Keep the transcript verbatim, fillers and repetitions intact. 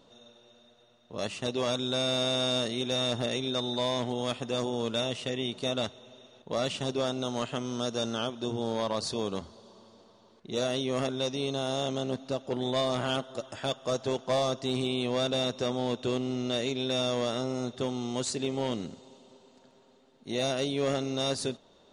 وأشهد أن لا إله إلا الله وحده لا شريك له وأشهد أن محمدًا عبده ورسوله. يا أيها الذين آمنوا اتقوا الله حق تقاته ولا تموتن إلا وأنتم مسلمون. يا أيها الناس